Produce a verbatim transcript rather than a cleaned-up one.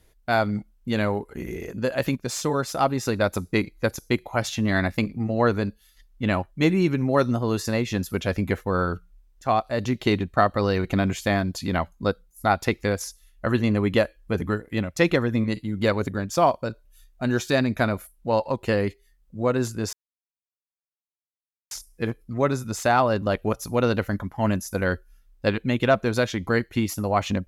um, you know, the, I think the source, obviously that's a big, that's a big question here. And I think more than, you know, maybe even more than the hallucinations, which I think if we're taught, educated properly, we can understand, you know, let's not take this, everything that we get with a, you know, take everything that you get with a grain of salt, but understanding kind of, well, okay, what is this, it, what is the salad? Like what's, what are the different components that are, that make it up? There's actually a great piece in the Washington